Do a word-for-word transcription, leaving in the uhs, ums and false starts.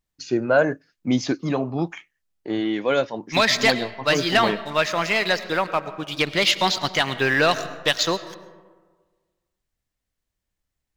fait mal, mais il se heal en boucle. Et voilà, enfin, moi je tiens. Vas-y, là on, on va changer. Là, parce que là on parle beaucoup du gameplay. Je pense en termes de lore perso.